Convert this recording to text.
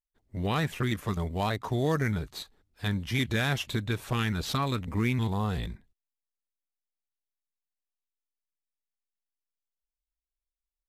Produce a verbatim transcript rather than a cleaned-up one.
y three for the y coordinates, and G' to define a solid green line.